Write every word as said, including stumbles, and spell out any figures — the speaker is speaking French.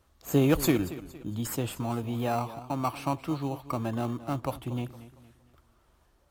C'est Ursule, dit sèchement le vieillard en marchant toujours comme un homme importuné.